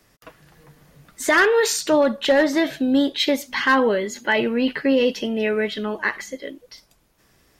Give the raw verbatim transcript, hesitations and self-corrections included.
Zan restored Joseph Meach's powers by recreating the original accident.